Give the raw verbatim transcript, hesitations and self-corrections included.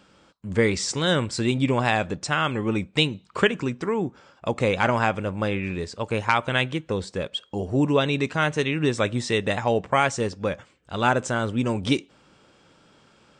very slim. So then you don't have the time to really think critically through, okay, I don't have enough money to do this. Okay, how can I get those steps? Or who do I need to contact to do this? Like you said, that whole process. But a lot of times we don't get